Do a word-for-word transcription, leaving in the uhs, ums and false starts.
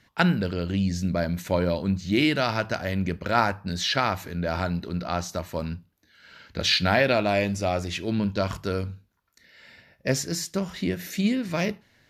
andere Riesen beim Feuer, und jeder hatte ein gebratenes Schaf in der Hand und aß davon. Das Schneiderlein sah sich um und dachte, »Es ist doch hier viel weit